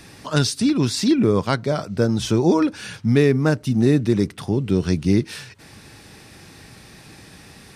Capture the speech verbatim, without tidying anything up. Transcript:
Un style aussi, le raga dancehall, mais matinée d'électro, de reggae.